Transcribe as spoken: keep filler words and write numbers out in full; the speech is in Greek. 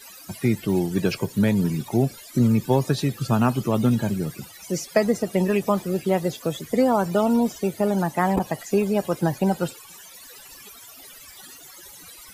αυτή του βιντεοσκοπημένου υλικού, την υπόθεση του θανάτου του Αντώνη Καριώτη. Στις πέντε Σεπτεμβρίου λοιπόν του δύο χιλιάδες είκοσι τρία ο Αντώνης ήθελε να κάνει ένα ταξίδι από την Αθήνα προς